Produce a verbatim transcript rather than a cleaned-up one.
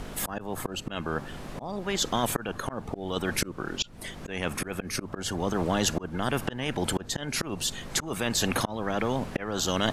five oh first member always offered to carpool other troopers. They have driven troopers who otherwise would not have been able to attend troops to events in Colorado, Arizona,